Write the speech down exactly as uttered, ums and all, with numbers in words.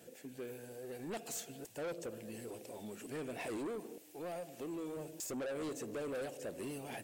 في النقص في التوتر اللي هو موجود، هذا نحيوه ونظن استمرارية الدولة يقتضي واحد